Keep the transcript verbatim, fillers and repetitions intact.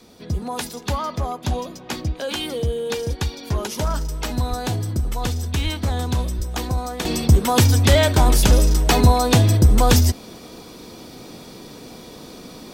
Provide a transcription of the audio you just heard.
We must pop up, oh, yeah, for sure. I'm on it. We must give them up. I'm on it. We must take them slow. I'm on it. We must.